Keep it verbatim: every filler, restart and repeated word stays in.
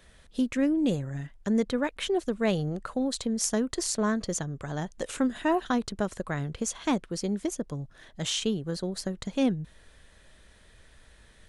He drew nearer, and the direction of the rain caused him so to slant his umbrella that from her height above the ground his head was invisible, as she was also to him.